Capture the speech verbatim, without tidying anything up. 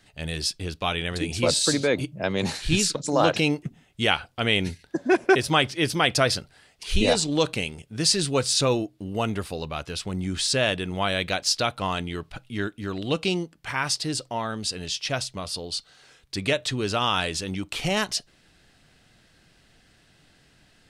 and his his body and everything. Dude, he's pretty big. He, I mean, he's looking. Yeah, I mean, it's Mike. It's Mike Tyson. He yeah. is looking. This is what's so wonderful about this. When you said, and why I got stuck on, you're you're you're looking past his arms and his chest muscles to get to his eyes, and you can't.